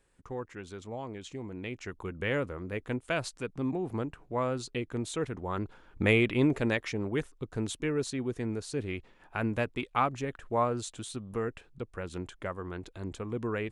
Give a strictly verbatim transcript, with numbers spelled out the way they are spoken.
tortures as long as human nature could bear them, they confessed that the movement was a concerted one, made in connection with a conspiracy within the city, and that the object was to subvert the present government and to liberate